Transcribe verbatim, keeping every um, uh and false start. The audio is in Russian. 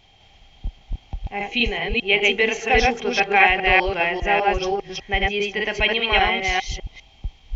Афина, я тебе расскажу, кто такая долгая, заложил. Надеюсь, ты это понимаешь.